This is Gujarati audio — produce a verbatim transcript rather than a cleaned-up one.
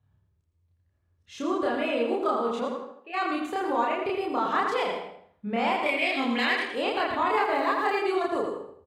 શું તમે એવું કહો છો કે આ મિક્સર વોરંટીની બહાર છે? મેં તેને હમણાં જ એક અઠવાડિયા પહેલા ખરીદ્યું હતું.